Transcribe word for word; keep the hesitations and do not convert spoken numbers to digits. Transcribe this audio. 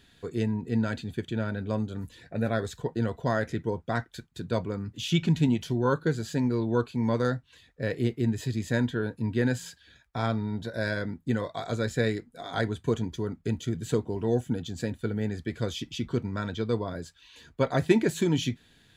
in in nineteen fifty-nine in London, and then I was you know quietly brought back to, to Dublin. She continued to work as a single working mother uh, in the city centre in Guinness. And, um, you know, as I say, I was put into an, into the so-called orphanage in Saint Philomena's because she, she couldn't manage otherwise. But I think as soon as she